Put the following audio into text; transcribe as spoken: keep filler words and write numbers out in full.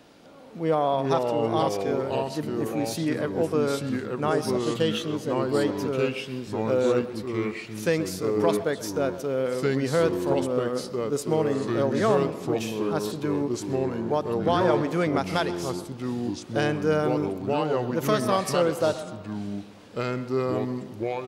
We are, we have to ask, uh, ask if, if we see if all the see nice all the applications and nice great, applications uh, and great uh, things, uh, prospects that uh, things, we heard from uh, this morning uh, early on, which uh, has to do this morning what, why are we doing mathematics? Has to do and um, what, why are we the first answer is that and, um, why